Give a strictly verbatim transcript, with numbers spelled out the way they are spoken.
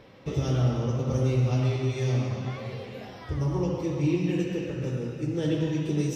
നമ്മളൊക്കെ വീണ്ടെടുക്കപ്പെട്ടത് ഇന്ന് അനുഭവിക്കുന്ന